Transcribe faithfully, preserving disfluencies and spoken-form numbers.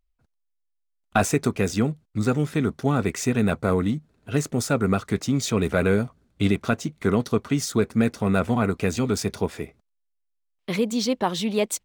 À cette occasion, nous avons fait le point avec Serena Paoli, responsable marketing sur les valeurs et les pratiques que l'entreprise souhaite mettre en avant à l'occasion de ces trophées. Rédigé par Juliette